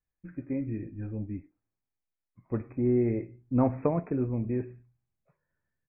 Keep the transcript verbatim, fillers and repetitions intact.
O que tem de, de zumbi? Porque não são aqueles zumbis